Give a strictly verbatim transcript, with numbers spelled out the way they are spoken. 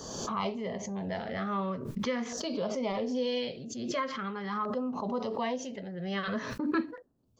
孩子什么的，然后就最主要是聊一些一些家常的，然后跟婆婆的关系怎么怎么样的。